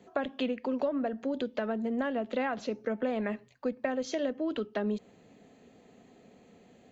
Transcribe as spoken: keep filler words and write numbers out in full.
Parkilikul kombel puudutavad need naljad reaalseid probleeme, kuid peale selle puudutamist